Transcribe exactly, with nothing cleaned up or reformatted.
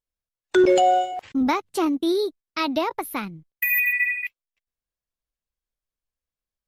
Mbak cantik, ada pesan.